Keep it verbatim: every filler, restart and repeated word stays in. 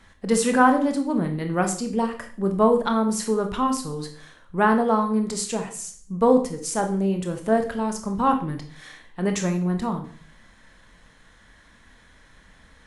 A disregarded little woman in rusty black, with both arms full of parcels, ran along in distress, bolted suddenly into a third-class compartment, and the train went on.